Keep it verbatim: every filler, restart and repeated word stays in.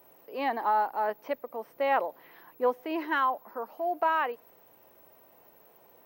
in a, a typical saddle. You'll see how her whole body